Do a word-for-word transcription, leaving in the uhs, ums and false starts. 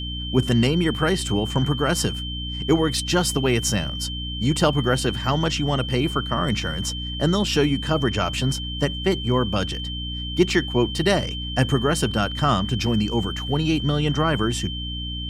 with the Name Your Price tool from Progressive. It works just the way it sounds. You tell Progressive how much you want to pay for car insurance, and they'll show you coverage options that fit your budget. Get your quote today at Progressive dot com to join the over twenty-eight million drivers who